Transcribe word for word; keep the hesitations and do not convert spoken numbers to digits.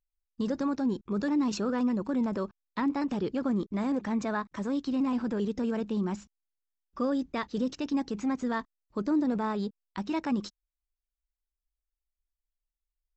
二度と元に戻らない障害が残るなど、暗淡たる予後に悩む患者は数えきれないほどいると言われています。こういった悲劇的な結末は、ほとんどの場合、明らかに